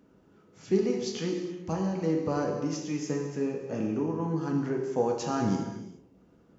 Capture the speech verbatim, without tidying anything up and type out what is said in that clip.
Phillip Street, Paya Lebar Districentre and Lorong one hundred four Changi.